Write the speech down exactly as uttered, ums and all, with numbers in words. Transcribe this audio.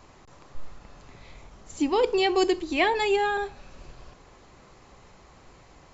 сегодня буду пьяная